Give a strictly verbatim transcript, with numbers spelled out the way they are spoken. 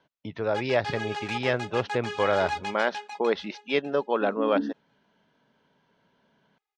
y todavía se emitirían dos temporadas más coexistiendo con la nueva serie.